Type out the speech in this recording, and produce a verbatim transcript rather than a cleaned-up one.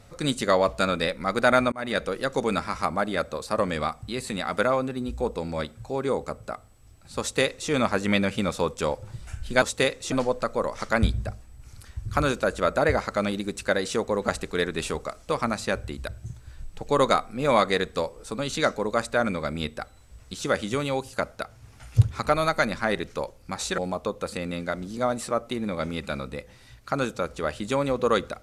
ろくにちが終わったので、マグダラのマリアとヤコブの母マリアとサロメはイエスに油を塗りに行こうと思い、香料を買った。そして週の初めの日の早朝、日がそして日の昇った頃、墓に行った。彼女たちは誰が墓の入り口から石を転がしてくれるでしょうかと話し合っていた。ところが目を上げると、その石が転がしてあるのが見えた。石は非常に大きかった。墓の中に入ると、真っ白をまとった青年が右側に座っているのが見えたので、彼女たちは非常に驚いた。